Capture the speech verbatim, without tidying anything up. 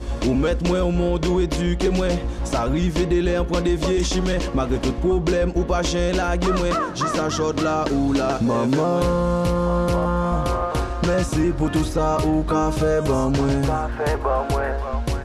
Ou mettre moi au monde ou éduquer moi. Ça arrive de l'air prend des vieux chimères. Malgré tout problème ou pas chien laguer moi. Juste un shot là ou là. Maman, merci pour tout ça ou qu'a fait bon moi.